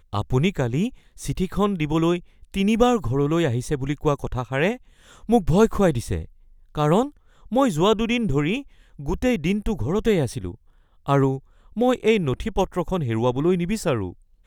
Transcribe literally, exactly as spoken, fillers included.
আপুনি কালি চিঠিখন দিবলৈ তিনিবাৰ ঘৰলৈ আহিছে বুলি কোৱা কথাষাৰে মোক ভয় খুৱাই দিছে কাৰণ মই যোৱা দুদিন ধৰি গোটেই দিনটো ঘৰতেই আছিলো আৰু মই এই নথি-পত্ৰখন হেৰুৱাবলৈ নিবিচাৰোঁ।